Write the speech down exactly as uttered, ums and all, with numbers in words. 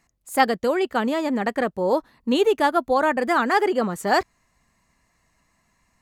சக தோழிக்கு அநியாயம் நடக்கறப்போ, நீதிக்காக போராடுறது அநாகரிகமா சார்?